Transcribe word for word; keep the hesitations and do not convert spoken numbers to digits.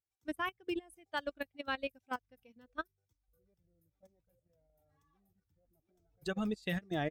मसाई कबीला से ताल्लुक रखने वाले एक अफराद का कहना था, जब हम इस शहर में आए